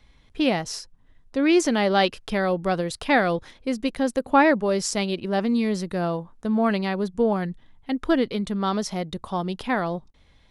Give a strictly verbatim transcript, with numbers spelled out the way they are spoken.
P S The reason I like Carol Brothers Carol is because the choir boys sang it eleven years ago, the morning I was born, and put it into Mama's head to call me Carol.